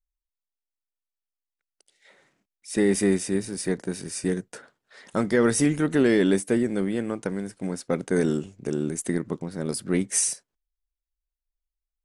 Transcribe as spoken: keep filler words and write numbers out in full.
Sí, sí, sí, eso es cierto, eso es cierto. Aunque a Brasil creo que le, le está yendo bien, ¿no? También es como es parte del, del este grupo, ¿cómo se llama? Los BRICS.